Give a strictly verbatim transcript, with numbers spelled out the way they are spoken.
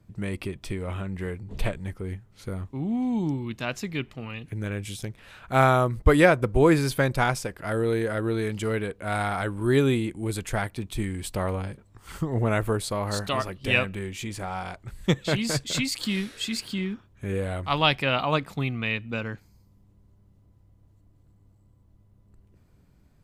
make it to a hundred technically. So ooh, that's a good point. Isn't that interesting? Um, but yeah, The Boys is fantastic. I really, I really enjoyed it. Uh, I really was attracted to Starlight when I first saw her. Star- I was like, damn, yep. dude, she's hot. she's she's cute. She's cute. Yeah. I like uh, I like Queen Maeve better.